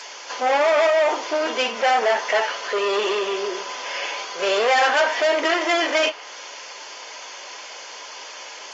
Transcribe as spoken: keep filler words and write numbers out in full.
Oh, digdana kafri, mea hafen